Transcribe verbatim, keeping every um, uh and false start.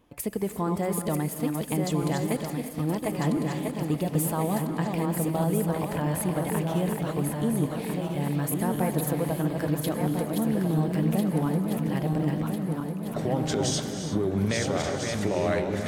Eksekutif Qantas Domestik Andrew David mengatakan ketiga pesawat akan kembali beroperasi pada akhir tahun ini dan maskapai tersebut akan bekerja untuk meminimalkan gangguan terhadap penerbangan. Qantas will never fly